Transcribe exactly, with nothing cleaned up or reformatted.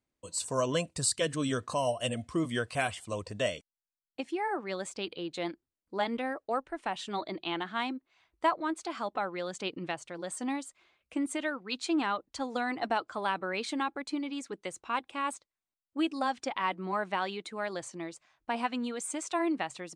For a link to schedule your call and improve your cash flow today. If you're a real estate agent, lender, or professional in Anaheim that wants to help our real estate investor listeners, consider reaching out to learn about collaboration opportunities with this podcast. We'd love to add more value to our listeners by having you assist our investors